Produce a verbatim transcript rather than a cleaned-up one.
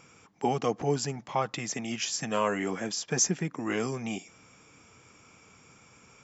Both opposing parties in each scenario have specific real needs.